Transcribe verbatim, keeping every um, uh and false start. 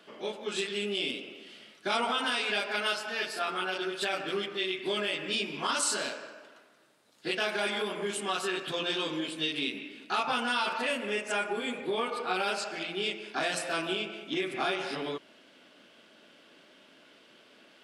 Ով կուզի լինի, կարողանա իրականացնել սահմանադրության դրույթների գոնե մի մասը, հետագայում մյուս մասերը թողնելով մյուսներին, ապա նա արդեն մեծագույն գործ արած կլինի Հայաստանի և հայ ժողովրդի